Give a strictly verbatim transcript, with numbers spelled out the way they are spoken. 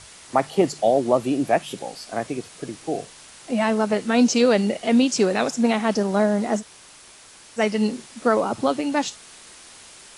my kids all love eating vegetables, and I think it's pretty cool. Yeah, I love it. Mine too, and, and me too. And that was something I had to learn as I didn't grow up loving vegetables.